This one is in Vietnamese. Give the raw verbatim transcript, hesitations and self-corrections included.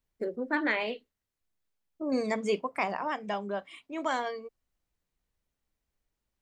Thử phương pháp này. Ừm, làm gì có cải lão hoàn đồng được, nhưng mà